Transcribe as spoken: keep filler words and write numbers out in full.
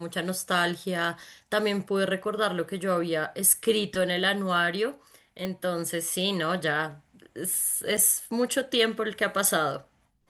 mucha nostalgia. También pude recordar lo que yo había escrito en el anuario. Entonces, sí, no, ya es, es mucho tiempo el que ha pasado.